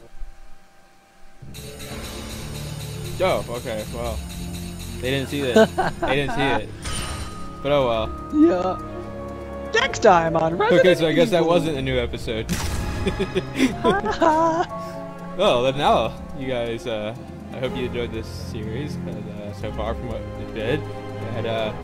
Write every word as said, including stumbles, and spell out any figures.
Oh, okay, well. They didn't see this. They didn't see it. But oh well. Yeah. Next time on Resident Okay, so I guess Evil. That wasn't a new episode. Well, then now, you guys, uh, I hope you enjoyed this series uh, so far from what it did. And, uh,